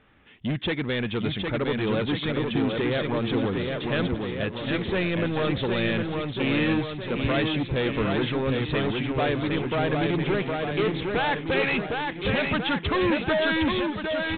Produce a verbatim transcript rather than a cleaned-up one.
You take advantage of this you incredible deal every single Tuesday at Runza, where the temp at six a.m. in Runzaland is the price you pay for an original Runza sandwich. You buy a medium fried, a medium drink. It's back, baby! Temperature Tuesdays!